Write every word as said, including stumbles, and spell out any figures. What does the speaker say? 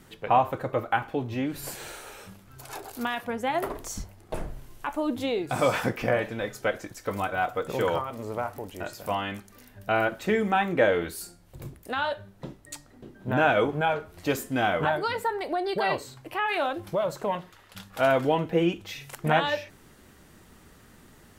Half a cup of apple juice. May I present apple juice? Oh, okay. I didn't expect it to come like that, but All sure. cartons of apple juice. That's then. fine. Uh, two mangoes. No. No. No. No. Just no. no. I've got something. When you Wells. go, carry on. Wells, go on. Uh, one peach. No.